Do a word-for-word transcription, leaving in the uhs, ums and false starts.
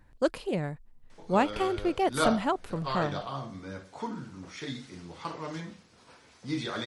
Look here. Why can't we get some help from her?